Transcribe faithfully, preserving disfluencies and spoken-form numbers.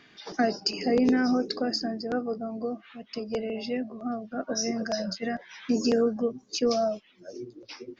Ati “Hari n'aho twasanze bavuga ngo bategereje guhabwa uburenganzira n'igihugu cy'iwabo